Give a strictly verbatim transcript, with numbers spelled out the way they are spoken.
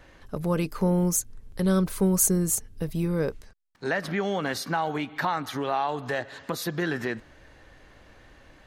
of what he calls an armed forces of Europe. Let's be honest, now we can't rule out the possibility.